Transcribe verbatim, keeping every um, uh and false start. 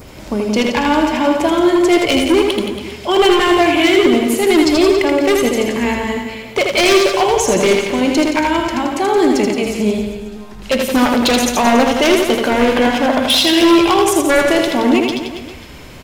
pointed out how talented is Nikki. On another hand, when seventeen come visiting Alan, the age also did pointed out how talented is he. It's not just all of this, the choreographer of Shiny also voted for Nikki.